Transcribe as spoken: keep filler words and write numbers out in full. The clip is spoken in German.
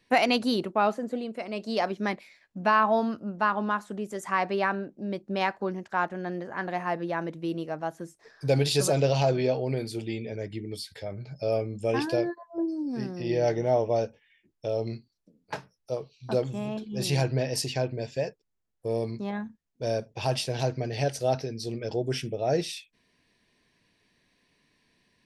Für Energie. Du brauchst Insulin für Energie. Aber ich meine, warum, warum machst du dieses halbe Jahr mit mehr Kohlenhydrate und dann das andere halbe Jahr mit weniger? Was ist? Damit ich das andere halbe Jahr ohne Insulin Energie benutzen kann. Ähm, weil ah. ich da. Ja, genau, weil ähm, äh, da okay. esse ich halt mehr, esse ich halt mehr Fett. Ähm, ja. äh, halte ich dann halt meine Herzrate in so einem aerobischen Bereich.